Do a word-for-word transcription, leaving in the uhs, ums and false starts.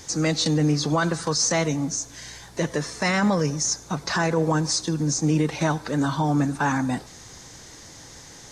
It's mentioned in these wonderful settings that the families of Title one students needed help in the home environment.